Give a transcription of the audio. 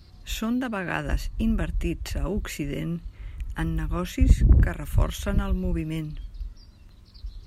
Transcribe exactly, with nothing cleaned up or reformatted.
Són de vegades invertits a Occident en negocis que reforcen el moviment.